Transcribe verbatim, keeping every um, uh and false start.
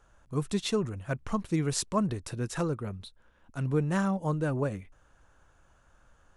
Both the children had promptly responded to the telegrams and were now on their way.